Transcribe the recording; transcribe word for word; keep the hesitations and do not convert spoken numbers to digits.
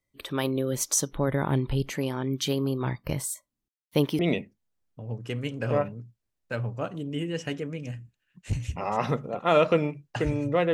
To my newest supporter on Patreon, Jamie Marcus. Thank you. มิ่งนี่ของผมเกมมิ่งแต่ผมแต่ผมก็ยินดีที่จะใช้เกมมิ่งไงอ๋อเออคุณคุณว่า